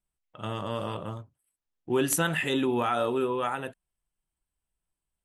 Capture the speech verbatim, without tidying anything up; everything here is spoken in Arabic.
اه اه اه اه. ولسان حلو وع- وعلى